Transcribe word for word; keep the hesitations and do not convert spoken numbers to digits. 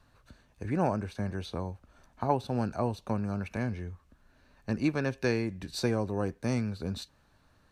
If you don't understand yourself, how is someone else going to understand you? And even if they say all the right things, and